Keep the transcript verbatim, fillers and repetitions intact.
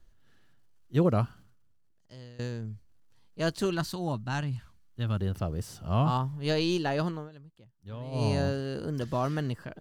Jo då. Uh, jag tror Lasse Åberg. Det var din favorit. Ja. ja, jag gillar ju honom väldigt mycket. Ja. Han är en underbar människa.